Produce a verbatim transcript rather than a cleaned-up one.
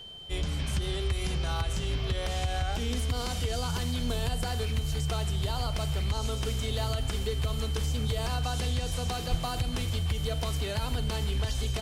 Сильный на земле. Ты смотрела аниме, завернувшись в одеяло, пока мама выделяла тебе комнату в семье. Вода льется водопадом и кипит японский рамен. Анимешник